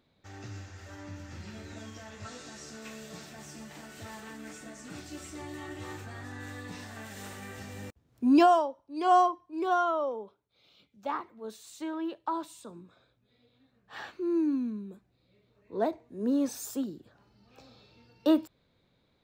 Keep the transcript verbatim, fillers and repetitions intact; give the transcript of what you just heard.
No, no, no. That was silly awesome. Hmm. Let me see. It's